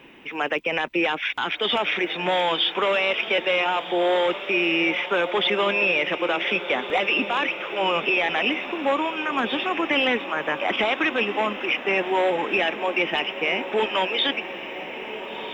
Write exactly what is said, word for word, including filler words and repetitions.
Και να πει αυτός ο αφρισμός προέρχεται από τις Ποσειδονίες, από τα φύκια. Δηλαδή υπάρχουν, οι αναλύσεις που μπορούν να μας δώσουν αποτελέσματα. Θα έπρεπε λοιπόν, πιστεύω, οι αρμόδιες αρχές που νομίζω ότι